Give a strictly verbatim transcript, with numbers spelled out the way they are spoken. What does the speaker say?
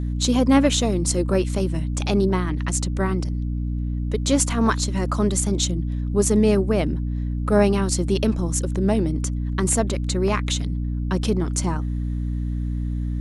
She had never shown so great favour to any man as to Brandon, but just how much of her condescension was a mere whim, growing out of the impulse of the moment and subject to reaction, I could not tell.